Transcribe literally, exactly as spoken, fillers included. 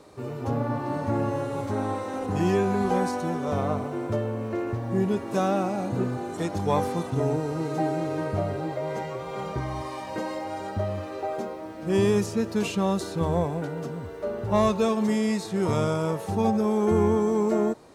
Il nous restera une table et trois photos. Et cette chanson endormie sur un phono.